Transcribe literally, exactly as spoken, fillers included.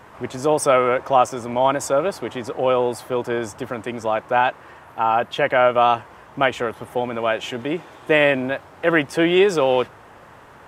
which is also classed as a minor service, which is oils, filters, different things like that. Uh, check over, make sure it's performing the way it should be. Then every two years or